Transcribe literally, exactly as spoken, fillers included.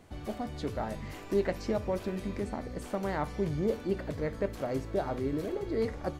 पहुंच चुका है। तो एक अच्छी अपॉर्चुनिटी के साथ इस समय आपको ये एक अट्रैक्टिव प्राइस पे अवेलेबल है, जो एक